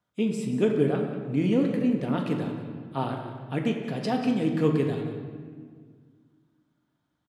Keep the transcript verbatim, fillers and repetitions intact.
ᱤᱧ ᱥᱤᱸᱜᱟᱹᱲ ᱵᱮᱲᱟ ᱱᱤᱭᱩᱼᱤᱭᱚᱨᱠ ᱨᱤᱧ ᱫᱟᱬᱟ ᱠᱮᱫᱟ ᱟᱨ ᱟᱹᱰᱤ ᱠᱟᱡᱟᱠ ᱤᱧ ᱟᱹᱭᱠᱟᱹᱣ ᱠᱮᱫᱟ ᱾